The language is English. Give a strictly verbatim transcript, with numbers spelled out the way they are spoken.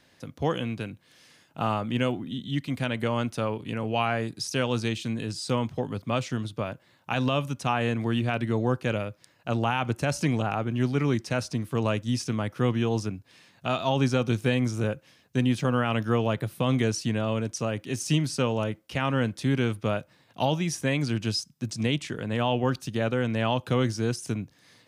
It's important. And, um, you know, you can kind of go into, you know, why sterilization is so important with mushrooms, but I love the tie-in where you had to go work at a, a lab, a testing lab, and you're literally testing for like yeast and microbials and uh, all these other things that then you turn around and grow like a fungus, you know, and it's like, it seems so like counterintuitive, but all these things are just, it's nature and they all work together and they all coexist. And